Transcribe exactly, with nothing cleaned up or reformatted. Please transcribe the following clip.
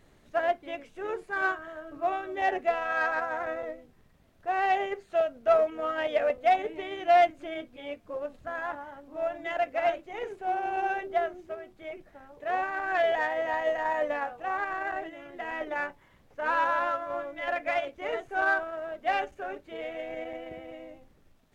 Satiksiusa vonergai, kaip su domu jautiesi ir atsitikusa, vonergaitė sode sutik, tra-la-la-la-la, tra-li-la-la, savo mergaitė sode sutik.